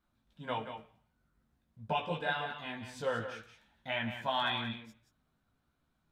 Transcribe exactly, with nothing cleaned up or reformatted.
you know, buckle down and search and find